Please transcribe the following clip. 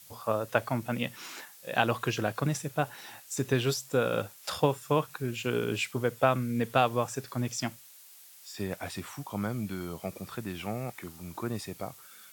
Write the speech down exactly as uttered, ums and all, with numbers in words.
pour euh, t'accompagner, alors que je la connaissais pas. C'était juste euh, trop fort que je je pouvais pas ne pas avoir cette connexion. C'est assez fou quand même de rencontrer des gens que vous ne connaissez pas,